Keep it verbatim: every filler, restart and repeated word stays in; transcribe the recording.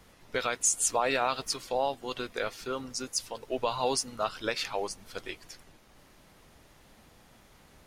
Bereits zwei Jahre zuvor wurde der Firmensitz von Oberhausen nach Lechhausen verlegt.